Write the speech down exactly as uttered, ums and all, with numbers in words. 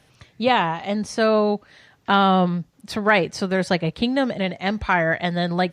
Yeah. And so, um, so right. So there's like a kingdom and an empire. And then like